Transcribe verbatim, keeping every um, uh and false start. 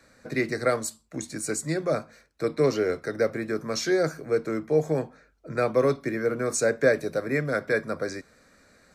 третий храм спустится с неба, то тоже, когда придет Машиах, в эту эпоху, наоборот, перевернется опять это время, опять на позитив.